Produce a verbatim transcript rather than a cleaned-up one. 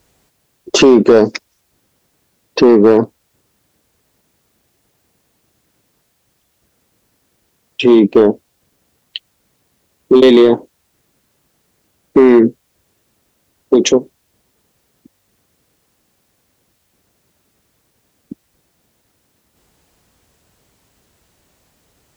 ठीक है, ठीक है, ठीक है। ले लिया। हम्म। पूछो।